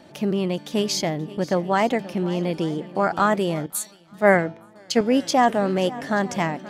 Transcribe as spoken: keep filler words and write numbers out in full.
communication with a wider community or audience. Verb, to reach out or make contact,